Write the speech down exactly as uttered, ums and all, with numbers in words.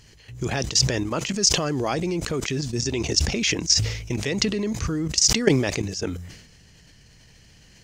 who had to spend much of his time riding in coaches visiting his patients, invented an improved steering mechanism